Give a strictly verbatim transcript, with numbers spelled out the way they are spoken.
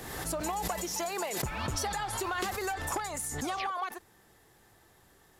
So nobody shaming. Shout outs to my heavy load queens.